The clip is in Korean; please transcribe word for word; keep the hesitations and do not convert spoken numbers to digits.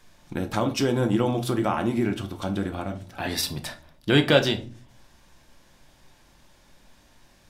네, 다음 주에는 이런 목소리가 아니기를 저도 간절히 바랍니다. 알겠습니다. 여기까지